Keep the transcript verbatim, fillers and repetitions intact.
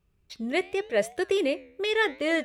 नृत्य प्रस्तुति ने मेरा दिल